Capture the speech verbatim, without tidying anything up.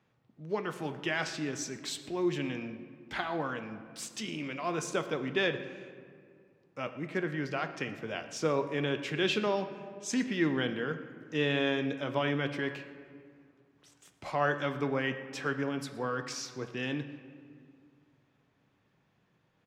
wonderful gaseous explosion and power and steam and all this stuff that we did, uh, we could have used Octane for that. So in a traditional C P U render, in a volumetric part of the way turbulence works within